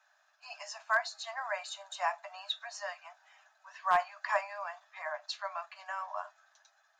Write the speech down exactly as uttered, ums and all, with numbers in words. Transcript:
He is a first-generation Japanese-Brazilian with Ryukyuan parents from Okinawa.